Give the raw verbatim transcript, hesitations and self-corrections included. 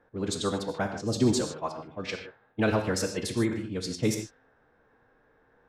religious observance or practice unless doing so would cause undue hardship. United Healthcare said they disagree with the E E O C's case.